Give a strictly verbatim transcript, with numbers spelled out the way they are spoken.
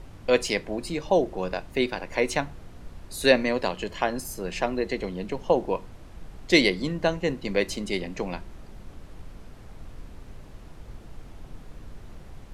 而且不计后果的非法的开枪，虽然没有导致他人死伤的这种严重后果，这也应当认定为情节严重了。